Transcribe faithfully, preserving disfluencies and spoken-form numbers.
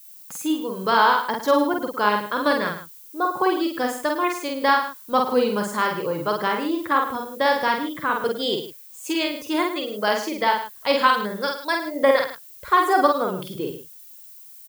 ꯑꯁꯤꯒꯨꯝꯕ ꯑꯆꯧꯕ ꯗꯨꯀꯥꯟ ꯑꯃꯅ ꯃꯈꯣꯏꯒꯤ ꯀꯁꯇꯃꯔꯁꯤꯡꯗ ꯃꯈꯣꯏ ꯃꯁꯥꯒꯤ ꯑꯣꯏꯕ ꯒꯥꯔꯤ ꯈꯥꯝꯐꯝꯗ ꯒꯥꯔꯤ ꯈꯥꯝꯕꯒꯤ ꯁꯦꯟ ꯊꯤꯍꯟꯅꯤꯡꯕ ꯑꯁꯤꯗ ꯑꯩꯍꯥꯛꯅ ꯉꯛꯃꯟꯗꯅ ꯊꯥꯖꯕ ꯉꯝꯈꯤꯗꯦ ꯫